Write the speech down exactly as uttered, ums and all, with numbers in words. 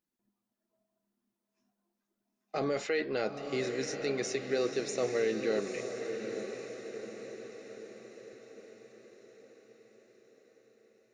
I'm afraid not. He is visiting a sick relative somewhere in Germany.